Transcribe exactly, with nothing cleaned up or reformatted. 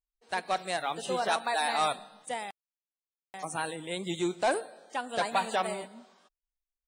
ta còn mẹ rõm suy sắp tại ổn con xa lên lên dù dù tới chặt ba trăm